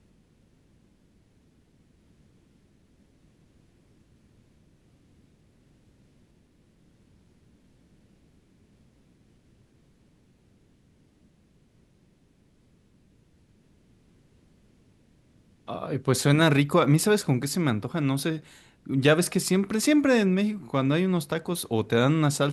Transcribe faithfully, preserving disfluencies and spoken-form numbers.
Ay, pues suena rico. A mí, ¿sabes con qué se me antoja? No sé. Ya ves que siempre, siempre en México, cuando hay unos tacos o te dan una salsa